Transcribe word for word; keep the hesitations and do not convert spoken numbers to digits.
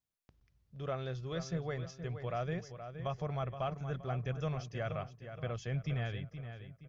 Durant les dues següents temporades va formar part del planter donostiarra, però sent inèdit.